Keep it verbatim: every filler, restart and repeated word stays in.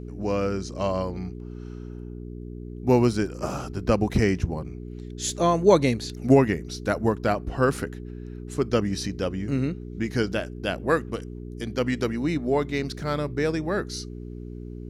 was um, what was it? Uh, the Double Cage one. Um, War Games. War Games. That worked out perfect for W C W mm-hmm. because that that worked. But in W W E, War Games kind of barely works.